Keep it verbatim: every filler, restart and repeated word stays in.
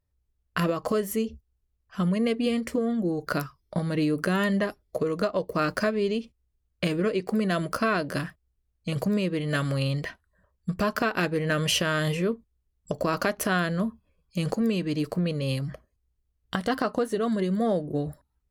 Abakozi hamwe n'ebyentunguuka omuri Uganda kuruga okwa kabiri ebiro ikumi na mukaaga enkumi ibiri na mwenda mpaka abiri na mushanju okwa kataano enkumi ibiri ikumi n'emwe. Atakakozire omurimo ogwo